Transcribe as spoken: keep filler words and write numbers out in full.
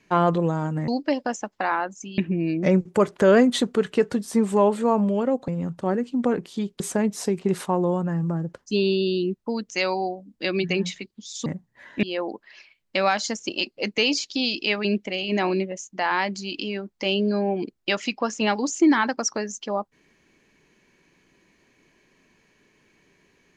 lá, né? Super com essa frase. Uhum. É importante porque tu desenvolve o amor ao conhecimento. Olha que, impor- que interessante isso aí que ele falou, né, Bárbara? Sim, putz, eu, eu me identifico super. E Eu, eu acho assim, e- desde que eu entrei na universidade, eu tenho, eu fico assim alucinada com as coisas que eu